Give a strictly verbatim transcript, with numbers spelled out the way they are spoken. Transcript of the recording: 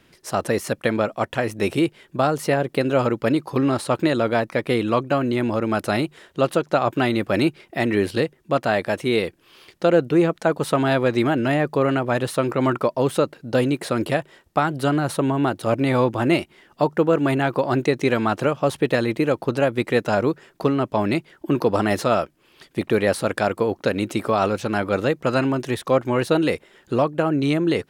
साथै सेप्टेम्बर अट्ठाइसदेखि बाल स्याहार केन्द्रहरू पनि खुल्न सक्ने लगायतका केही लकडाउन नियमहरूमा चाहिँ लचकता अप्नाइने पनि एन्ड्रुजले बताएका थिए। तर दुई हप्ताको समयावधिमा नयाँ कोरोना भाइरस सङ्क्रमणको औसत दैनिक सङ्ख्या पाँचजनासम्ममा झर्ने हो भने अक्टोबर महिनाको अन्त्यतिर मात्र हस्पिटालिटी र खुद्रा विक्रेताहरू खुल्न पाउने उनको भनाइ छ। भिक्टोरिया सरकारको उक्त नीतिको आलोचना गर्दै प्रधानमन्त्री स्कट मोरिसनले लकडाउन नियमले